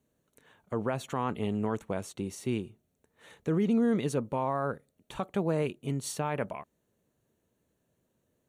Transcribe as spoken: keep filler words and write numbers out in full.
a restaurant in Northwest D C. The reading room is a bar tucked away inside a bar.